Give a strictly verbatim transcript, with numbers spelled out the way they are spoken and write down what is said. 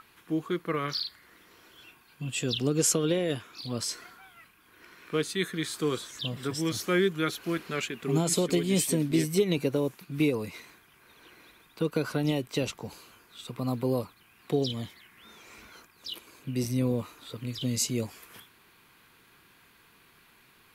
пух и прах. Ну что, благословляю вас. Спаси Христос. Слава да Христу. Благословит Господь наши труды. У нас вот единственный бездельник, это вот белый. Только охраняет тяжку, чтобы она была полная. Без него, чтобы никто не съел.